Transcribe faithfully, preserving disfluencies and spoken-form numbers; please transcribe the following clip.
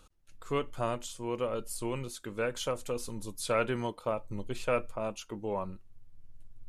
Kurt Partsch wurde als Sohn des Gewerkschafters und Sozialdemokraten Richard Partsch geboren.